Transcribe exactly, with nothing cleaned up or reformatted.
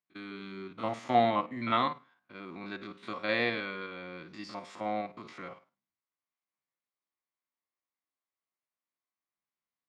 heu, d'enfants humains, heu, on adopterait, heu, des enfants pot de fleurs.